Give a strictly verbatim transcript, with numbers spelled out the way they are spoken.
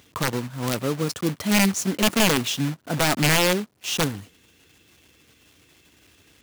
problem, however, was to obtain some information about Noel Shirley.